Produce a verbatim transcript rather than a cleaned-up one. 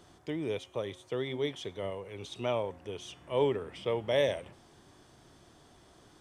through this place three weeks ago and smelled this odor so bad.